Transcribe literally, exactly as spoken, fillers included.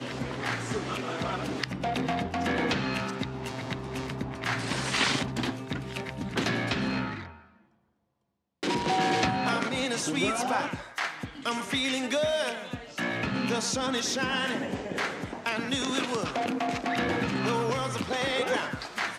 I'm in a sweet spot. I'm feeling good. The sun is shining. I knew it would. The world's a playground.